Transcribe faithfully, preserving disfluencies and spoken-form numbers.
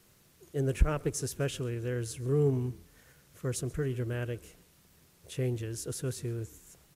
In the tropics especially, there's room for some pretty dramatic changes associated with